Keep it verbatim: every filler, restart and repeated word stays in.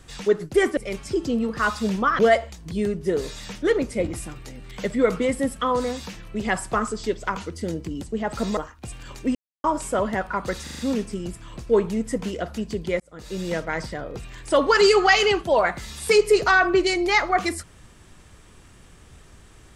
with discipline and teaching you how to model what you do. Let me tell you something. If you're a business owner, we have sponsorships opportunities. We have commercials. We also have opportunities for you to be a featured guest on any of our shows. So what are you waiting for? C T R Media Network is